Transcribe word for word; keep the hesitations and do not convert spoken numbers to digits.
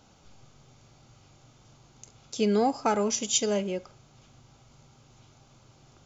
кино хороший человек